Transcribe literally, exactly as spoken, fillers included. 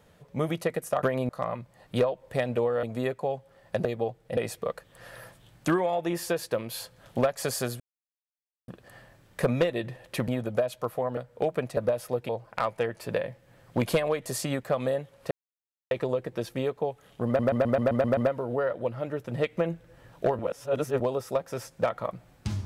movie tickets dot com, Yelp, Pandora, Vehicle, and Label, and Facebook. Through all these systems, Lexus is committed to be the best performer, open to the best looking out there today. We can't wait to see you come in, take a look at this vehicle. Remember, remember, remember we're at one hundredth and Hickman or with Willis Lexus dot com.